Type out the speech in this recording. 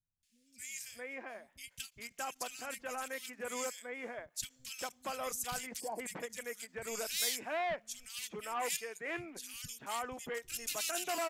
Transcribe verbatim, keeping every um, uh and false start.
नहीं है, ईटा पत्थर चलाने की जरूरत नहीं है, चप्पल और काली स्याही फेंकने की जरूरत नहीं है। चुनाव के दिन झाड़ू पे इतनी बटन दबा